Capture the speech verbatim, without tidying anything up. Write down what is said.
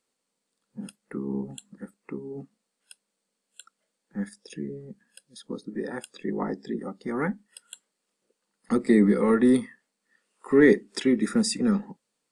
F two, F two, F three. It's supposed to be F three, Y three. Okay, right? Okay, we already create three different signal